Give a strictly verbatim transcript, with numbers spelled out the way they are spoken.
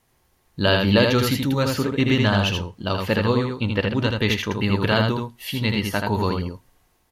La vilaĝo situas sur ebenaĵo, laŭ fervojo inter Budapeŝto-Beogrado, fine de sakovojo.